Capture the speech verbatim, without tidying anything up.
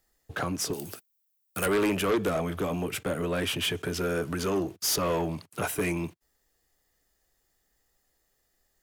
cancelled. And I really enjoyed that, and we've got a much better relationship as a result. So I think